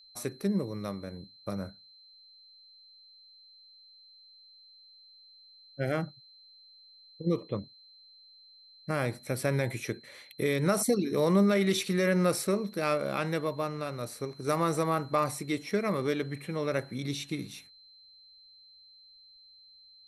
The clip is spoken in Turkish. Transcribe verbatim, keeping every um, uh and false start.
Bahsettin mi bundan ben bana? Aha, unuttum. Ha, ta- senden küçük. Ee, nasıl? Onunla ilişkilerin nasıl? Ya, anne babanla nasıl? Zaman zaman bahsi geçiyor ama böyle bütün olarak bir ilişki.